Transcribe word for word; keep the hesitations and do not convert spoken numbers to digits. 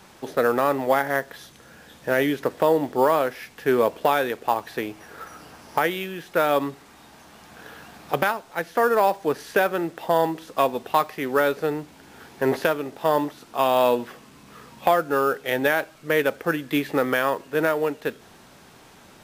that are non-wax, and I used a foam brush to apply the epoxy. I used um, about, I started off with seven pumps of epoxy resin and seven pumps of hardener, and that made a pretty decent amount. Then I went to